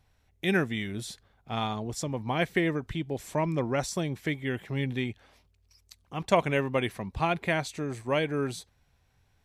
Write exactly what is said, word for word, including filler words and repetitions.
interviews uh, with some of my favorite people from the wrestling figure community. I'm talking to everybody from podcasters, writers,